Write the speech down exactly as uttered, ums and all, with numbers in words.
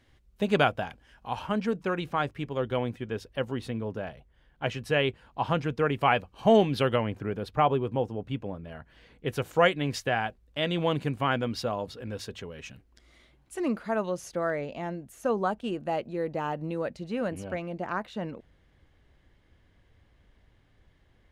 Think about that. one hundred thirty-five people are going through this every single day. I should say one hundred thirty-five homes are going through this, probably with multiple people in there. It's a frightening stat. Anyone can find themselves in this situation. It's an incredible story, and so lucky that your dad knew what to do and yeah. sprang into action.